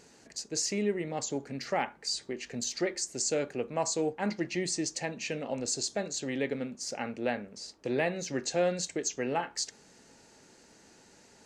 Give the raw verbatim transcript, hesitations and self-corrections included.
The ciliary muscle contracts, which constricts the circle of muscle and reduces tension on the suspensory ligaments and lens. The lens returns to its relaxed